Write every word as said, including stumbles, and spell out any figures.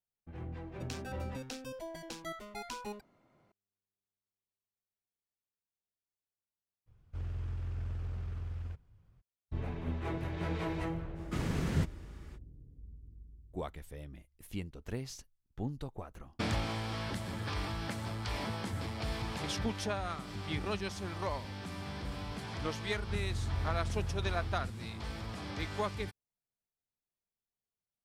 Quack F M ciento tres punto cuatro. Escucha Mi Rollo es el Rock los viernes a las ocho de la tarde en Quack F M.